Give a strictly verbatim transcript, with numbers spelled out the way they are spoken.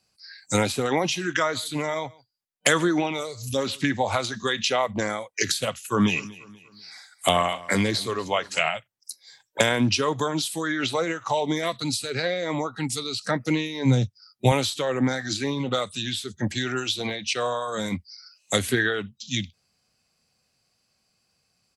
And I said, I want you guys to know every one of those people has a great job now, except for me. Uh, and they sort of like that. And Joe Burns, four years later, called me up and said, hey, I'm working for this company and they want to start a magazine about the use of computers in H R. And I figured you'd